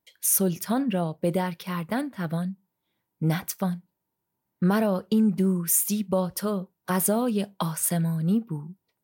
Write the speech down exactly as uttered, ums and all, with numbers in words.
سلطان را به در کردن توان نتوان. مرا این دوستی با تو قضای آسمانی بود.